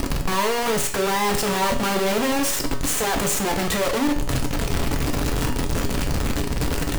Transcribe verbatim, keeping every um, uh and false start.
Always glad to help my ladies. Sad to snap into it.